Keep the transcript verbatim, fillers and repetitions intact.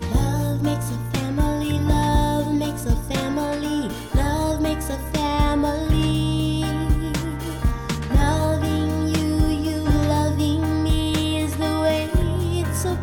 Love makes a family, love makes a family, love makes a family. Loving you, you loving me is the way it's supposed to be.